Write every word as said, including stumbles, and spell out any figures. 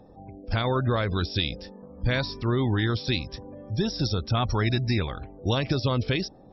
Power driver seat, pass-through rear seat. This is a top-rated dealer. Like us on Facebook.